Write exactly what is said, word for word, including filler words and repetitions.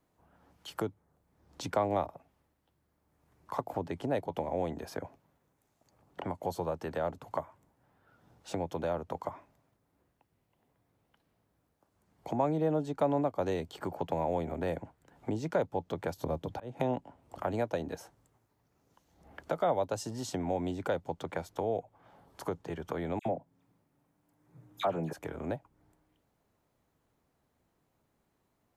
聞く時間が確保できないことが多いんですよ。まあ、子育てであるとか仕事であるとか、細切れの時間の中で聞くことが多いので、短いポッドキャストだと大変ありがたいんです。だから私自身も短いポッドキャストを作っているというのもあるんですけれどね。